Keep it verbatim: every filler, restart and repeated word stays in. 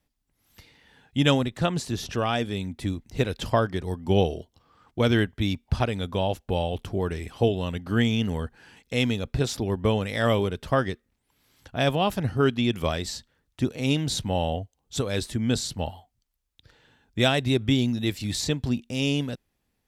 You know, when it comes to striving to hit a target or goal, whether it be putting a golf ball toward a hole on a green or aiming a pistol or bow and arrow at a target, I have often heard the advice to aim small so as to miss small. The idea being that if you simply aim at